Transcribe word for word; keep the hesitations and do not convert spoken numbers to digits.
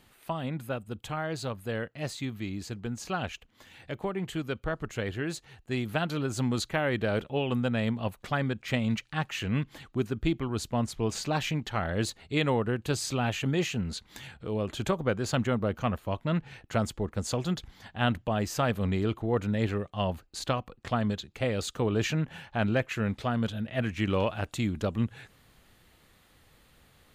find that the tyres of their S U Vs had been slashed. According to the perpetrators, the vandalism was carried out all in the name of climate change action, with the people responsible slashing tyres in order to slash emissions. Well, to talk about this, I'm joined by Conor Faughnan, transport consultant, and by Sive O'Neill, coordinator of Stop Climate Chaos Coalition and lecturer in climate and energy law at T U Dublin.